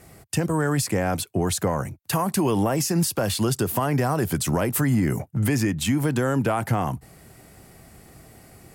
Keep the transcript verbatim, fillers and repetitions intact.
temporary scabs, or scarring. Talk to a licensed specialist to find out if it's right for you. Visit Juvederm dot com.